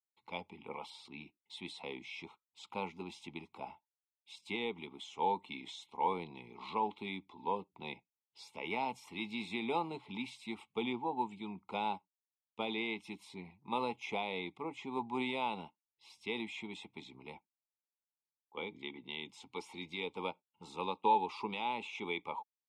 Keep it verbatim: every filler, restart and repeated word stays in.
капель росы, свисающих с каждого стебелька. Стебли высокие, стройные, желтые и плотные, стоят среди зеленых листьев полевого вьюнка, полетицы, молочая и прочего бурьяна, стелющегося по земле. Кое-где виднеется посреди этого золотого, шумящего и пахучего